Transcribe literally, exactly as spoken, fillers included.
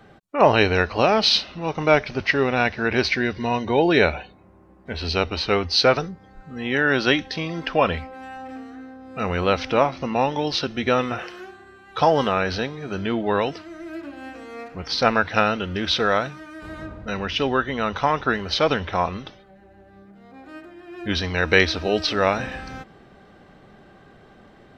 Well, hey there, class. Welcome back to the True and Accurate History of Mongolia. This is episode seven, and the year is eighteen twenty. When we left off, the Mongols had begun colonizing the New World with Samarkand and Nusarai, and we're still working on conquering the southern continent, using their base of Old Sarai.